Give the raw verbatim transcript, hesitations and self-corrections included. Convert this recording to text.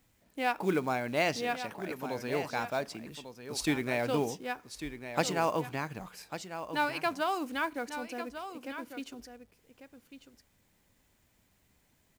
Ja. Coole mayonaise, ja. zeg maar. Ik vond dat er heel gaaf uitzien. Dus dat stuurde ik naar jou door. Ja. Dat stuurde ik naar jou had je nou over nagedacht? Had je nou over nou, nagedacht? ik had wel over nagedacht. Nou, want ik, heb ik, ik, heb een frietje om te... Ik heb een frietje om te...